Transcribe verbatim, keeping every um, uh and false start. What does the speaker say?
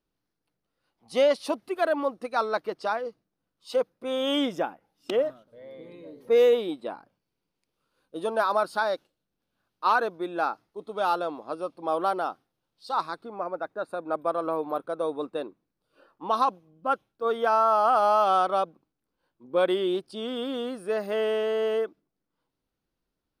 যে সত্যিকারের মন থেকে আল্লাহকে চায় সে পেয়েই যায়, সে পেয়েই যায়। এই জন্য আমার শায়েখ আরিফ বিল্লাহ কুতুবে আলম হযরত মাওলানা শাহ হাকিম মোহাম্মদ আখতার সাহেব নব্বারাল্লাহু মারকাদাহু বলতেন, मोहब्बत तो या रब बड़ी चीज़ है,